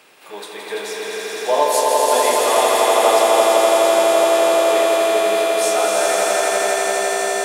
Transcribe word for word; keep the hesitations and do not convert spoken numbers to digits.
Of course, because whilst many of our